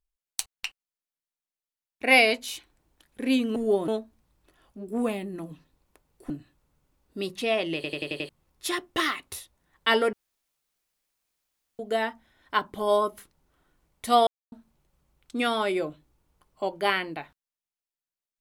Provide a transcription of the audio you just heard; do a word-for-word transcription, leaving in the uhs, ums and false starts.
rech, ring'o, gweno, michele, chapat, alod, uga, apoth, tong', nyoyo, oganda.